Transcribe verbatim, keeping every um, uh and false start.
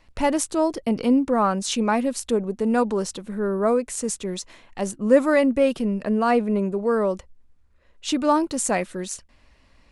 Pedestaled and in bronze, she might have stood with the noblest of her heroic sisters, as liver and bacon enlivening the world. She belonged to Cypher's.